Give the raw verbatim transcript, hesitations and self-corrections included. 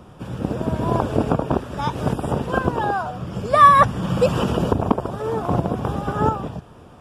That was a squirrel! No!